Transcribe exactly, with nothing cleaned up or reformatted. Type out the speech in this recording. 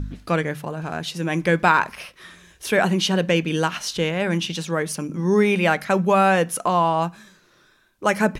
gotta go follow her. She's and then go back through. I think she had a baby last year, and she just wrote some really like her words are like her